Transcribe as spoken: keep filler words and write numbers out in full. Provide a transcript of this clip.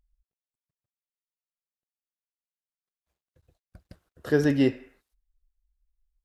Très aigué.